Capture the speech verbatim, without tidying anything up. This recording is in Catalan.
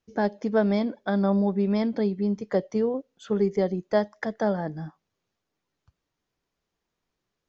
Participà activament en el moviment reivindicatiu Solidaritat Catalana.